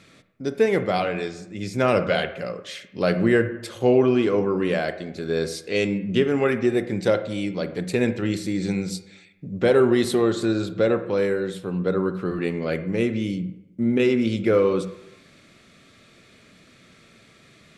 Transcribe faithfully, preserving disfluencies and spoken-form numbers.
The thing about it is he's not a bad coach. Like we are totally overreacting to this. And given what he did at Kentucky, like the ten and three seasons, better resources, better players from better recruiting, like maybe, maybe he goes